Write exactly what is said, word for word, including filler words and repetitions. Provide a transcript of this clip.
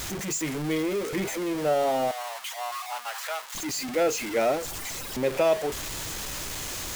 τη στιγμή ρίχνει να ανακάμψει σιγά σιγά μετά από